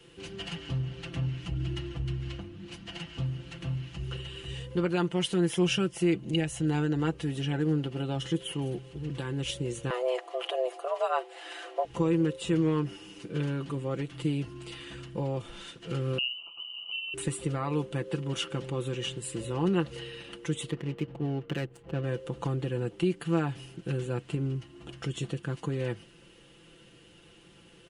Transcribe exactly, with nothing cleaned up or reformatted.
Dobar dan, poštovani slušalci, ja sam Nevena Matović, želim vam dobrodošlicu u današnje izdanje Kulturnih krugova u kojima ćemo e, govoriti o e, festivalu Peterburška pozorišna sezona. Čućete kritiku predstave Pokondirana tikva, e, zatim čućete kako je